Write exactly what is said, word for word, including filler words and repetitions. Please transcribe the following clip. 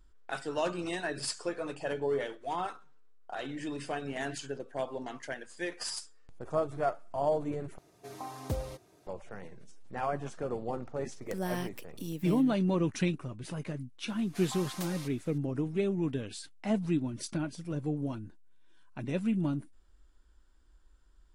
After logging in, I just click on the category I want. I usually find the answer to the problem I'm trying to fix. The club's got all the info. Trains. Now I just go to one place to get Black everything. Even. The online Model Train Club is like a giant resource library for model railroaders. Everyone starts at level one, and every month